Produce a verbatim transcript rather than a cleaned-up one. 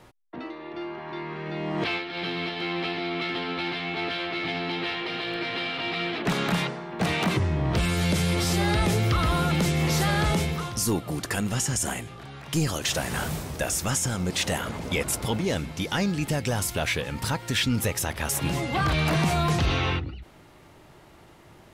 So gut kann Wasser sein. Gerolsteiner. Das Wasser mit Stern. Jetzt probieren. Die ein Liter Glasflasche im praktischen Sechserkasten.